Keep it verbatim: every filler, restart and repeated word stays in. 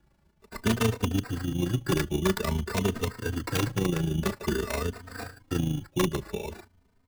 Später besuchte sie Musiklehre am College of Educational and Industrial Arts in Wilberforce.